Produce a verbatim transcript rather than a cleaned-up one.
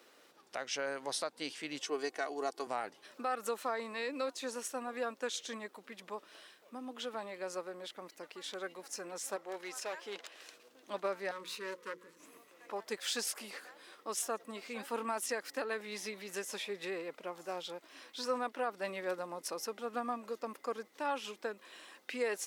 Także w ostatniej chwili człowieka uratowali. Bardzo fajny. No się zastanawiałam też, czy nie kupić, bo mam ogrzewanie gazowe. Mieszkam w takiej szeregówce na Stabłowicach i obawiałam się tak po tych wszystkich ostatnich informacjach w telewizji widzę, co się dzieje, prawda, że, że to naprawdę nie wiadomo co. Co prawda mam go tam w korytarzu, ten piec,